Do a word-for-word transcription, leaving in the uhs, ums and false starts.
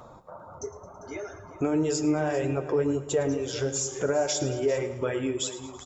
Но не знаю, инопланетяне же страшные, я их боюсь.